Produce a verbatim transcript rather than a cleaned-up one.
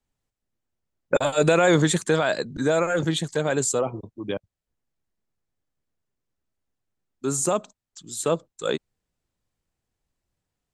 آه، ده رايي مفيش اختلاف ع- ده رايي مفيش اختلاف عليه الصراحه، المفروض يعني. بالظبط. بالظبط.